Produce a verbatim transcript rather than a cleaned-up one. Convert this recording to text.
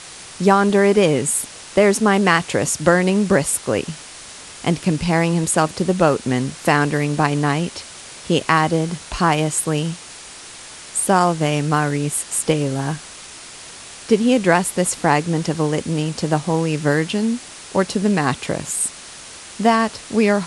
Yonder it is. There's my mattress burning briskly." And comparing himself to the boatman, foundering by night, he added piously, "Salve Maris Stella." Did he address this fragment of a litany to the Holy Virgin or to the mattress? That we are